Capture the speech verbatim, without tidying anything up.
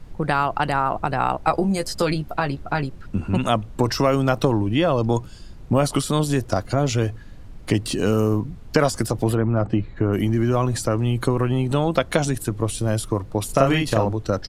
Jako dál a dál a dál a umieť to líp a líp a líp. Uh-huh. A počúvajú na to ľudia, lebo moja skúsenosť je taká, že keď teraz, keď sa pozrieme na tých individuálnych stavebníkov rodinných domov, tak každý chce proste najskôr postaviť, alebo teda